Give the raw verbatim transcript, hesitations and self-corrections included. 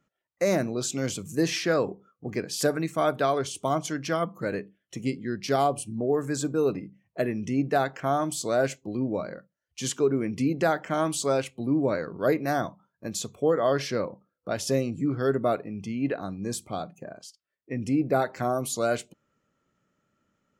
And listeners of this show will get a seventy-five dollars sponsored job credit to get your jobs more visibility at Indeed.com slash Blue Wire. Just go to Indeed.com slash Blue Wire right now and support our show by saying you heard about Indeed on this podcast. Indeed.com slash